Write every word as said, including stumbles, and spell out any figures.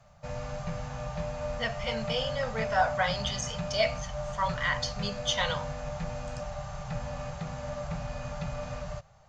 The Pembina River ranges in depth from at mid-channel.